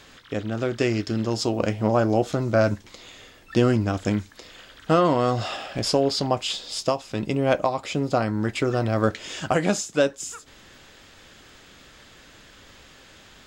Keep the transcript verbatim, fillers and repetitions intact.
Yet another day dwindles away while I loaf in bed, doing nothing. Oh well, I sold so much stuff in internet auctions that I'm richer than ever. I guess that's...